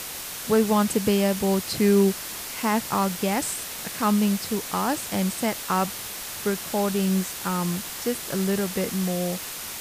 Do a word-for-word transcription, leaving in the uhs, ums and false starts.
We want to be able to have our guests coming to us and set up recordings um, just a little bit more